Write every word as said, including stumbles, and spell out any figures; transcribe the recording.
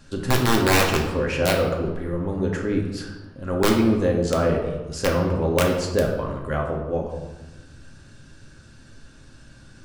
Attentively watching for a shadow to appear among the trees, and awaiting with anxiety the sound of a light step on the gravel walk.